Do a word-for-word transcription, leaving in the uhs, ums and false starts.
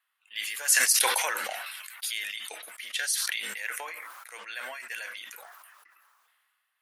Li vivas en Stokholmo, kie li okupiĝas pri nervoj, problemoj de la vido.